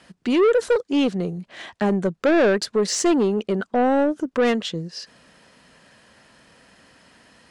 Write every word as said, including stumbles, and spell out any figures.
beautiful evening, and the birds were singing in all the branches.